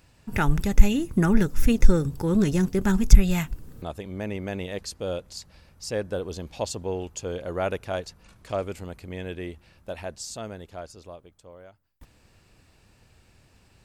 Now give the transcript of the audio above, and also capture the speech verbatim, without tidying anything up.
trọng cho thấy nỗ lực phi thường của người dân tiểu bang Victoria. I think many many experts said that it was impossible to eradicate COVID from a community that had so many cases like Victoria.